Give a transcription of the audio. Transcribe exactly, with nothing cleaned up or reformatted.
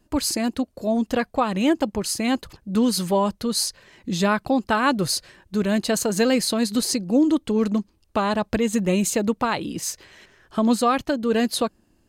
por cento contra quarenta por cento dos votos já contados durante essas eleições do segundo turno para a presidência do país. Ramos Horta, durante sua